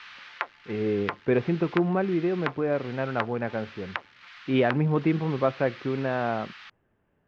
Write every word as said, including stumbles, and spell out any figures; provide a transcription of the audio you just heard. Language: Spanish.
Eh, pero siento que un mal video me puede arruinar una buena canción. Y al mismo tiempo me pasa que una